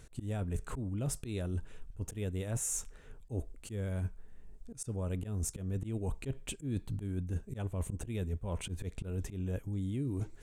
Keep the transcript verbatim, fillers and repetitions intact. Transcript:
jävligt coola spel på tre D S, och eh, så var det ganska mediokert utbud, i alla fall från tredjepartsutvecklare till Wii U.